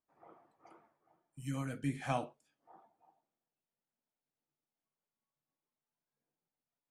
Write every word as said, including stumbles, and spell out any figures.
You're a big help.